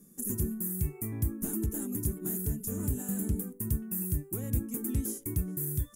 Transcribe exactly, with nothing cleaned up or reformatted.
Tamu tamu to my controller.